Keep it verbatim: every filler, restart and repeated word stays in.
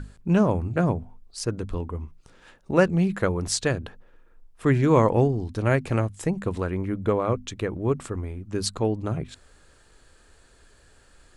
"No, no," said the pilgrim. "Let me go instead, for you are old, and I cannot think of letting you go out to get wood for me this cold night."